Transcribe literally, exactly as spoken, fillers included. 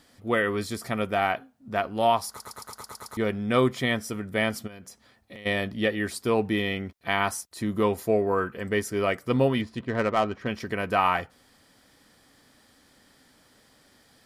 where it was just kind of that that loss. You had no chance of advancement, and yet you're still being asked to go forward. And basically, like, the moment you stick your head up out of the trench, you're going to die.